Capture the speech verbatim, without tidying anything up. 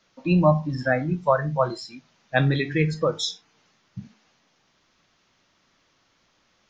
Team of Israeli foreign policy and military experts.